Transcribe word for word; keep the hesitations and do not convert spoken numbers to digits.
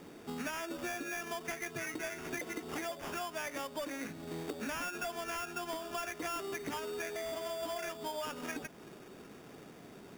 何千年もかけて遺伝子的に記憶障害が起こり、何度も何度も生まれ変わって完全にその能力を忘れて